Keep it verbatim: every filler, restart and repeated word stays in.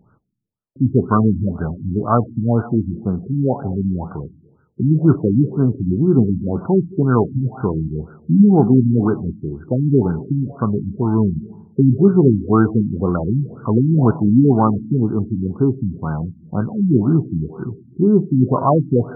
People finally have that, and they are more cases than more and more. The media for listening to the reading of our post general pastorally, you will be the witnesses, gathered and seen from the upper room. A visual version of the letter, along with the year one synod implementation plan, and other resources, please see the